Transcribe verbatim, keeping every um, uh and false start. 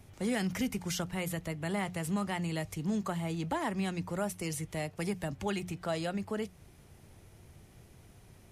vagy olyan kritikusabb helyzetekben, lehet ez magánéleti, munkahelyi, bármi, amikor azt érzitek, vagy éppen politikai, amikor egy